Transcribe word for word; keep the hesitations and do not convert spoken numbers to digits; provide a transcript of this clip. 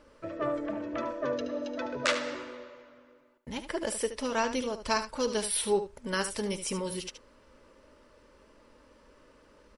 Nekada se to radilo tako da su nastavnici muzičke